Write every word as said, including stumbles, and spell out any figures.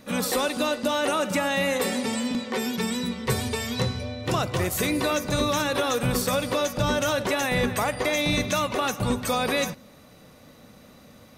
स्वर्ग द्वार जाए मते सिंह दुआर स्वर्ग द्वार जाए बाटे दबाकू करे।